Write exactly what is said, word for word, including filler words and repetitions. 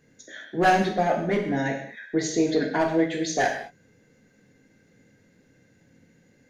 round about midnight, received an average reception.